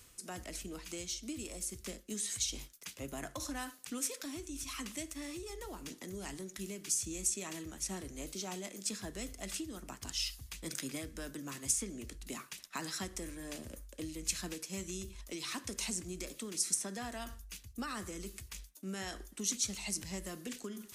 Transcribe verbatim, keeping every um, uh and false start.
بعد ألفين وإحدى عشر برئاسة يوسف الشاهد. بعبارة أخرى، الوثيقة هذه في حد ذاتها هي نوع من أنواع الانقلاب السياسي على المسار الناتج على انتخابات ألفين وأربعة عشر، انقلاب بالمعنى السلمي بالطبيعة، على خاطر الانتخابات هذه اللي حطت حزب نداء تونس في الصدارة، مع ذلك ما توجدش الحزب هذا بالكل